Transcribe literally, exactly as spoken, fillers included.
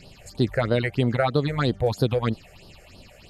Stika velikim gradovima i posjedovanje